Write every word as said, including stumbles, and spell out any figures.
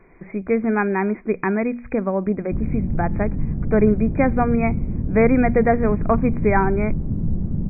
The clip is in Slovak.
Myslíte, že mám na mysli americké voľby dvetisícdvadsať, ktorým víťazom je, veríme teda, že už oficiálne,